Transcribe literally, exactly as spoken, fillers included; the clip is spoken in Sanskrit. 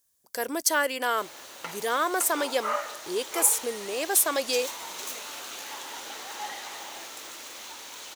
कर्मचारिणां विरामसमयम् एकस्मिन्नेव समये